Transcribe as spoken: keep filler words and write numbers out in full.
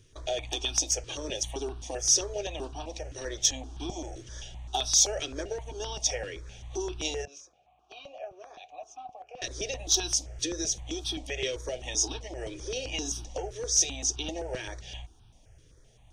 against its opponents, for the for someone in the Republican Party to boo a, sir, a member of the military who is in Iraq. Let's not forget, he didn't just do this YouTube video from his living room. He is overseas in Iraq